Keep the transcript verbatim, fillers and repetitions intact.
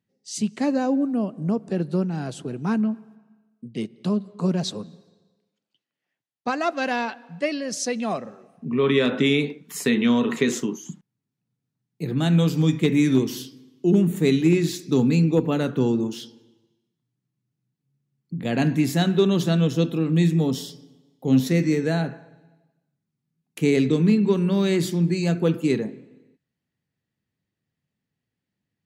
si cada uno no perdona a su hermano de todo corazón. Palabra del Señor. Gloria a ti, Señor Jesús. Hermanos muy queridos, un feliz domingo para todos. Garantizándonos a nosotros mismos con seriedad que el domingo no es un día cualquiera.